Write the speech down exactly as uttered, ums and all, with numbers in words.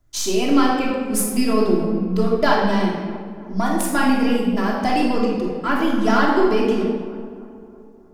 Share market ಕುಸ್ದಿರೋದು ದೊಡ್ಡ ಅನ್ಯಾಯ. ಮನ್ಸ್ ಮಾಡಿದ್ರೆ ಇದ್ನ ತಡಿಬೋದಿತ್ತು, ಆದ್ರೆ ಯಾರ್ಗೂ ಬೇಕಿಲ್ಲ.